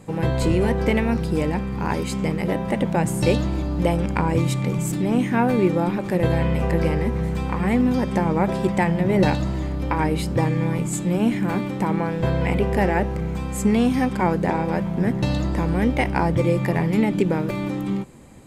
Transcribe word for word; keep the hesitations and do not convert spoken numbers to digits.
මම ජීවත් වෙනවා කියලා ආයුෂ් දැනගත්තට පස්සේ දැන් ආයුෂ්ට ස්නේහව විවාහ කරගන්න එක ගැන ආයෙම වතාවක් හිතන්න වෙලා. ආයුෂ් දන්නවා ස්නේහා තමන්ව මැරි කරත් ස්නේහා කවදාවත්ම තමන්ට ආදරය කරන්නේ නැති බව.